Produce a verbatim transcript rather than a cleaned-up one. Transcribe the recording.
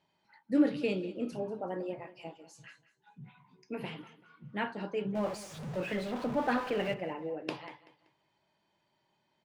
dumarkeennii inta ugu badan iyagaa careless ah ma fahmi naagtu hadday moors qurxinayso horta badda halkii laga galaabo waa macaan